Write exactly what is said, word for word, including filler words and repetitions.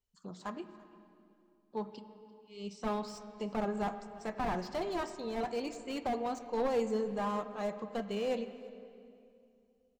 Não sabe? Porque são temporadas separadas. Tem assim, ela, ele cita algumas coisas da época dele,